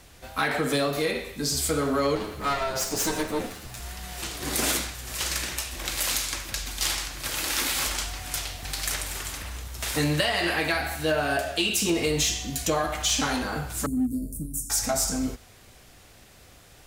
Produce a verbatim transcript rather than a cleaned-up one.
I Prevail gig. This is for the road uh, specifically. And then I got the eighteen inch dark china from the Custom.